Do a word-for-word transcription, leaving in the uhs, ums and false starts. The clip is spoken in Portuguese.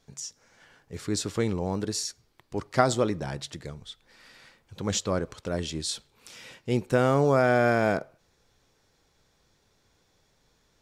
E foi, isso foi em Londres, por casualidade, digamos. Tem uma história por trás disso. Então, uh,